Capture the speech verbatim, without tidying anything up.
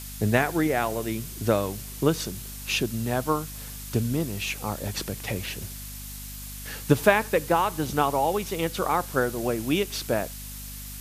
And that reality, though, listen, should never diminish our expectation. The fact that God does not always answer our prayer the way we expect